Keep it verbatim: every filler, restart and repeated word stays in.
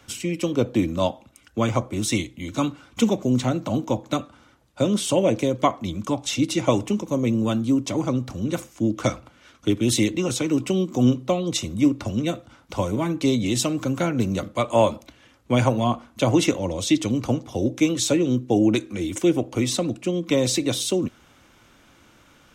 書中嘅段落，惠合表示，如今中國共產黨覺得響所謂嘅百年國恥之後，中國嘅命運要走向統一富強。佢表示呢個使到中共當前要統一台灣嘅野心更加令人不安。惠合話就好似俄羅斯總統普京使用暴力嚟恢復佢心目中嘅昔日蘇聯。